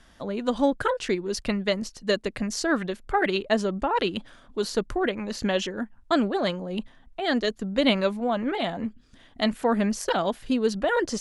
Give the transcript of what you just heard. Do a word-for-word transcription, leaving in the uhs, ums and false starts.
The whole country was convinced that the Conservative Party as a body was supporting this measure, unwillingly, and at the bidding of one man, and for himself he was bound to